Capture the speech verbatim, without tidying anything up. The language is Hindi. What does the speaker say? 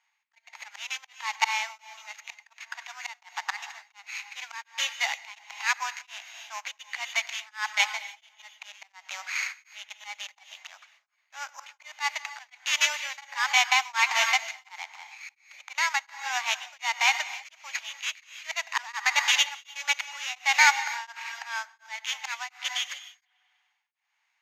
बट समय नहीं मिल पाता है, उनकी नसीहत कब खत्म हो जाता है पता नहीं चलता है। फिर वापस टाइम पे ना पहुँचे तो भी दिक्कत है कि हाँ पैसे इतना देर लगाते हो, ये कितना देर का लेते हो। तो उसके बाद तो कंटिन्यू जो ना काम रहता है वो आठ बजे तक चलता रहता है, इतना मतलब हैडिक हो जाता है। तो मैं ये पूछ रही थी कि मतलब अब- मतलब मेरी कंपनी में तो कोई ऐसा ना वर्किंग आवर्स के बीच